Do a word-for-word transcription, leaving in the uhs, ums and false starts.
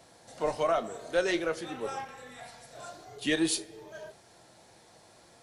Προχωράμε. Δεν έχει γραφτεί τίποτα. Κύριε